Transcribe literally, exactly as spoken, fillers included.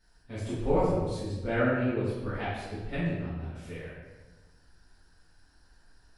As to Porthos, his barony was perhaps dependent on that affair.